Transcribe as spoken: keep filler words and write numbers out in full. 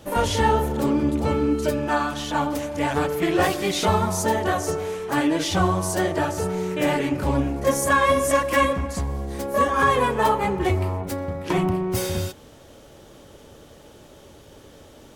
verschärft und unten nachschaut, der hat vielleicht die Chance, dass, eine Chance, dass er den Grund des Seins erkennt, für einen Augenblick.